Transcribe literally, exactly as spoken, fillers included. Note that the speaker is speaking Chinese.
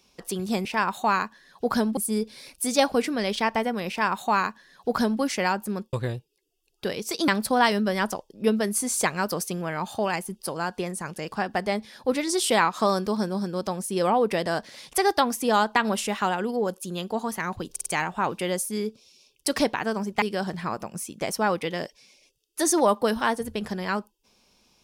今天上的话我可能不是直接回去马来西亚待在马来西亚的话我可能不会学到这么多 OK 对，是阴阳错啦，原本要走原本是想要走新闻，然后后来是走到电商这一块， but then 我觉得是学了很多很多很多东西，然后我觉得这个东西哦，当我学好了，如果我几年过后想要回家的话，我觉得是就可以把这个东西带一个很好的东西， that's why 我觉得这是我的规划，在这边可能要